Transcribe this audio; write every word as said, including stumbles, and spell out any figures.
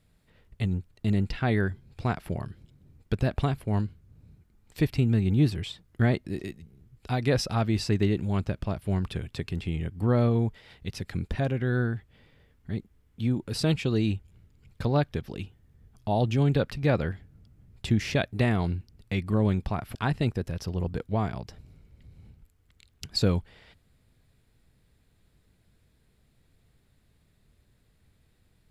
an, an entire platform. But that platform, fifteen million users, right? It, I guess obviously they didn't want that platform to, to continue to grow. It's a competitor, right? You essentially, collectively, all joined up together to shut down a growing platform. I think that that's a little bit wild. So,